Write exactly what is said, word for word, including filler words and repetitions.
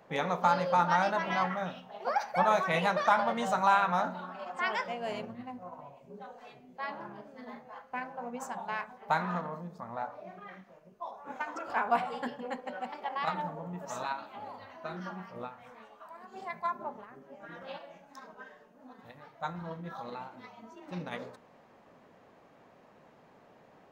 เปียงเราฟานในฟานมานะพี่น้องนะก็น้อยแข็งยังตั้งมันมีสังลามั้งตั้งได้เลยมึงได้ตั้งตั้งเราไม่มีสังลาตั้งเราไม่มีสังลาตั้งจุดขาวไว้ตั้งเราไม่มีสังลาตั้งเราไม่มีสังลาไม่ใช่ความหลงละตั้งเราไม่มีสังลาที่ไหน